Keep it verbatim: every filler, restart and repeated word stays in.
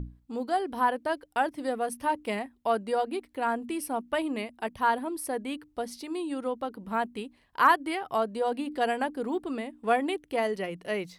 मुगल भारतक अर्थव्यवस्थाकेँ औद्योगिक क्रान्तिसँ पहिने अठारहम सदीक पश्चिमी यूरोपक भाँति आद्य औद्योगीकरणक रूपमे वर्णित कयल जाइत अछि।